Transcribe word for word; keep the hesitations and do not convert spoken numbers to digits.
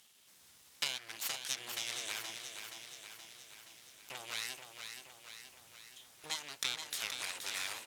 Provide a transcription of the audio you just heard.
รู้ไหมแม่มันเป็นข่าวใหญ่ไปแล้ว